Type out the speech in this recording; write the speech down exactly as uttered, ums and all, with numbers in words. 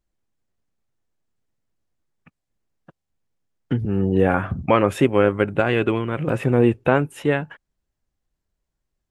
Ujú, ya, bueno, sí, pues es verdad, yo tuve una relación a distancia